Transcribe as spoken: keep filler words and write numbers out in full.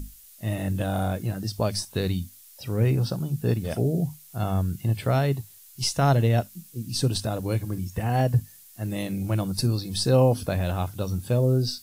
And, uh, you know, this bloke's thirty-three or something, thirty-four, yeah. um, in a trade. He started out, he sort of started working with his dad and then went on the tools himself. They had half a dozen fellas.